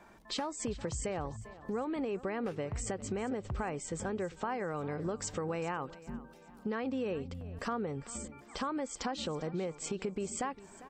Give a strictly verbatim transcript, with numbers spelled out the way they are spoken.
Chelsea for sale. Roman Abramovich sets mammoth price as under fire owner looks for way out. ninety-eight. Comments. Thomas Tuchel admits he could be sacked.